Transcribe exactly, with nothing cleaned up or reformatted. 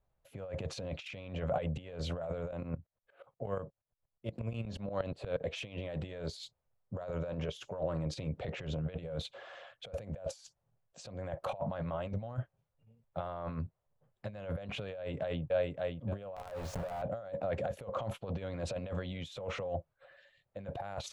feel like it's an exchange of ideas rather than, or it leans more into exchanging ideas rather than just scrolling and seeing pictures and videos. So I think that's something that caught my mind more. Um, and then eventually I, I, I, I realized that, all right, like I feel comfortable doing this. I never used social in the past